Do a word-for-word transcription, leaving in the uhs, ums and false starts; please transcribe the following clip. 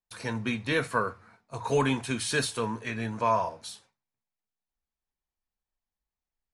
can be differ according to system it involves.